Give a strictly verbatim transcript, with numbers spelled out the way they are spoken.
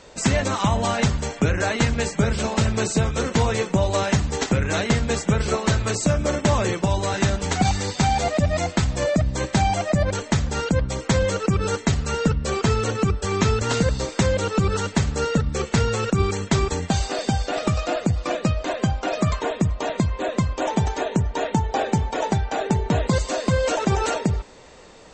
Seni alay, bir ayımız bir yılımız ömür boyu bolay. Bir ayımız bir yılımız ömür boyu bolayın.